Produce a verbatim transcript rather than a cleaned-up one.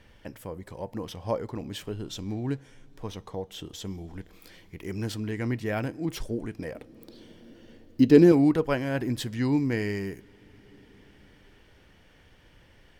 for at vi kan opnå så høj økonomisk frihed som muligt på så kort tid som muligt. Et emne, som ligger mit hjerte utroligt nært. I denne her uge, der bringer jeg et interview med